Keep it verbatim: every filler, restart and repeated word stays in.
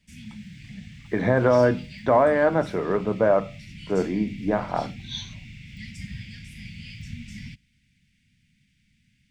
It had a diameter of about thirty yards.